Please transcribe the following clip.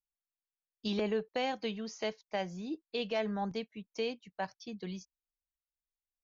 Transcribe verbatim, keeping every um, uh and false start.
Il est le père de Youssef Tazi, également député du parti de l'Islam.